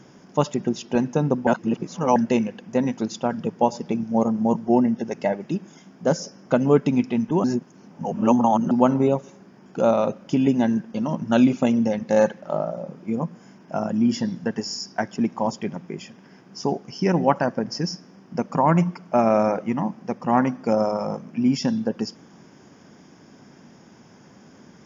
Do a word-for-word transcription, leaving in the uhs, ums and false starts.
First it will strengthen the bone, maintain it, then it will start depositing more and more bone into the cavity, thus converting it into a one way of uh, killing and you know nullifying the entire uh, you know uh, lesion that is actually caused in a patient. So here what happens is the chronic uh, you know the chronic uh, lesion that is